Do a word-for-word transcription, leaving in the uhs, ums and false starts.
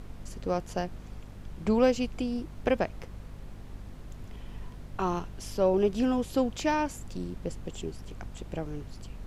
situace důležitý prvek a jsou nedílnou součástí bezpečnosti a připravenosti.